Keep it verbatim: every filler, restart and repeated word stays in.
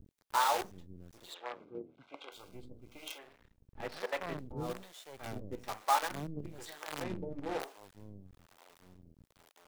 out, which is one of the features of this application. I selected out uh, the campana because Rainbow Go